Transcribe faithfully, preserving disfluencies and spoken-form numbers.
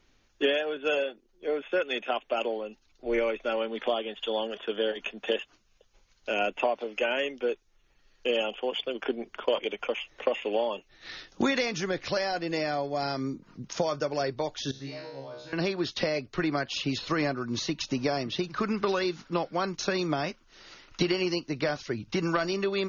Yeah, it was a it was certainly a tough battle, and we always know when we play against Geelong, it's a very contested uh, type of game, but yeah, unfortunately, we couldn't quite get across, across the line. We had Andrew McLeod in our um, five double A boxes, the analyser, and he was tagged pretty much his three hundred sixty games. He couldn't believe not one teammate did anything to Guthrie. Didn't run into him,